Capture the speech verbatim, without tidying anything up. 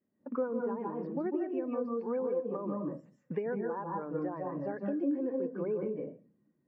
Lab-grown diamonds worthy of your most brilliant moments. Their lab-grown diamonds are independently graded.